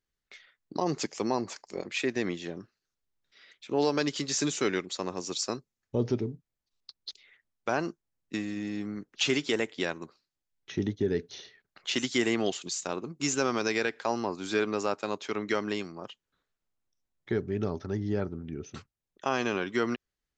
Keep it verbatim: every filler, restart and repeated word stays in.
Mantıklı mantıklı. Bir şey demeyeceğim. Şimdi o zaman ben ikincisini söylüyorum sana hazırsan. Hazırım. Ben eee, çelik yelek giyerdim. Çelik yelek. Çelik yeleğim olsun isterdim. Gizlememe de gerek kalmazdı. Üzerimde zaten atıyorum gömleğim var. Gömleğin altına giyerdim diyorsun. Aynen öyle. Gömleğim